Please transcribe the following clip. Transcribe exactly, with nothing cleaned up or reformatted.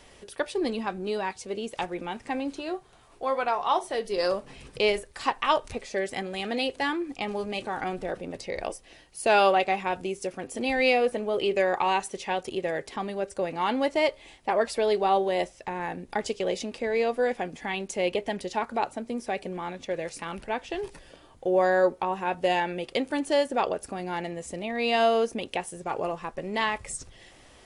subscription, then you have new activities every month coming to you. Or what I'll also do is cut out pictures and laminate them, and we'll make our own therapy materials. So like I have these different scenarios, and we'll either, I'll ask the child to either tell me what's going on with it. That works really well with um, articulation carryover if I'm trying to get them to talk about something so I can monitor their sound production. Or I'll have them make inferences about what's going on in the scenarios, make guesses about what will happen next.